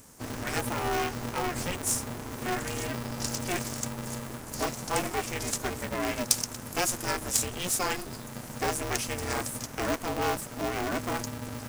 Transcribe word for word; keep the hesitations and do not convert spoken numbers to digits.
We have our, our sheets very good, but how the machine is configured. Does it have a C E sign? Does the machine have a ripple valve or a ripper?